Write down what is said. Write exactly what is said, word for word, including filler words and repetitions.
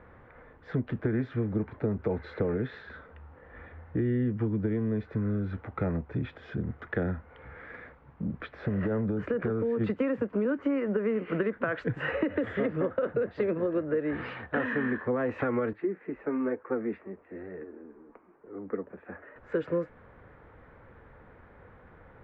съм китарист в групата на Told Stories и благодарим наистина за поканата и ще се така... Ще се надявам да... След около да си... четирийсет минути да видим дали пак ще, ще ми благодариш. Аз съм Николай Самарджиев и съм на клавишните в групата. Всъщност